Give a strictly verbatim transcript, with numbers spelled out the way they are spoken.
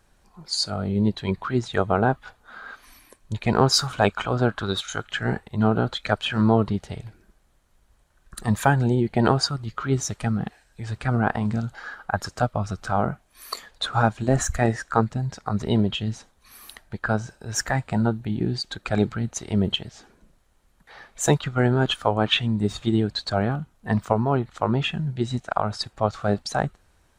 So you need to increase the overlap. You can also fly closer to the structure in order to capture more detail. And finally, you can also decrease the camera, the camera angle at the top of the tower to have less sky content on the images, because the sky cannot be used to calibrate the images. Thank you very much for watching this video tutorial, and for more information visit our support website